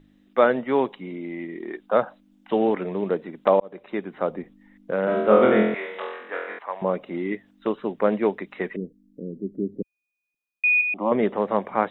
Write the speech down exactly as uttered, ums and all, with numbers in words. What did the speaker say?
banjo ki ta zo reng long da ji ta de ke de sa de uh da le ma ki so so banjo ki ke pin de ke do mi to sang pa